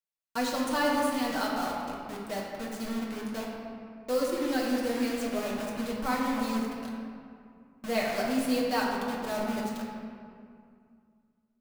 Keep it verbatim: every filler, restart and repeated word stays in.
I shall tie this hand up, Alfie, he said, concealing the broomstick. Those who do not use their hands today must be deprived of use. There, let me see if that will keep it out of history.